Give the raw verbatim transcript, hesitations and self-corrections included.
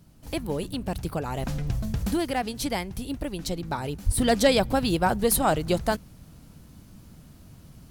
e voi in particolare. Due gravi incidenti in provincia di Bari. Sulla Gioia Acquaviva due suori di ottanta